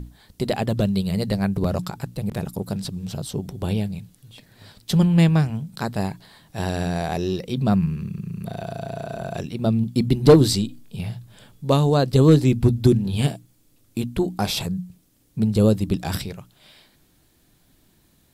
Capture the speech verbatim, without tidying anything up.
tidak ada bandingannya dengan dua rakaat yang kita lakukan sebelum salat subuh. Bayangin. Cuman memang kata uh, al-Imam uh, al-Imam Ibn Jauzi ya, bahwa jawazibud dunya itu asyad min jawazibil akhirah.